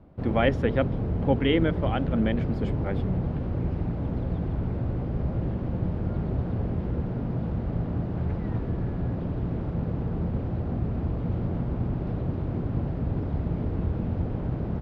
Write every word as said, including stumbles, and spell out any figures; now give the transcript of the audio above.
Du weißt ja, ich habe Probleme, vor anderen Menschen zu sprechen.